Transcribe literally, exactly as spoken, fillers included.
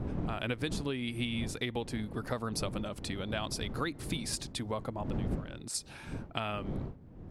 Uh, and eventually he's able to recover himself enough to announce a great feast to welcome all the new friends. Um,